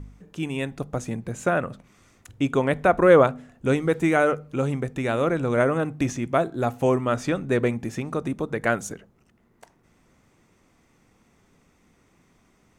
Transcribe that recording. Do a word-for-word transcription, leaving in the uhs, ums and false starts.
quinientos pacientes sanos. Y con esta prueba, los, investigador, los investigadores lograron anticipar la formación de veinticinco tipos de cáncer.